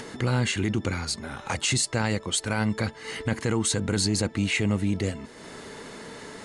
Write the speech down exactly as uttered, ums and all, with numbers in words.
Pláž lidu prázdná a čistá jako stránka, na kterou se brzy zapíše nový den.